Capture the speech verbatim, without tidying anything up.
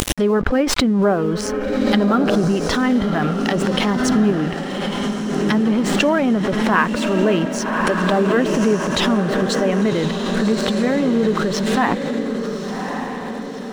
They were placed in rows, and a monkey beat time to them as the cats mewed. And the historian of the facts relates that the diversity of the tones which they emitted produced a very ludicrous effect.